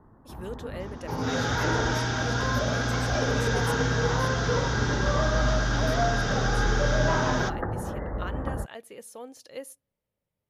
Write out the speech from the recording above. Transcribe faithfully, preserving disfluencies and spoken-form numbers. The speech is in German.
Ich virtuell mit der ein bisschen anders, als sie es sonst ist.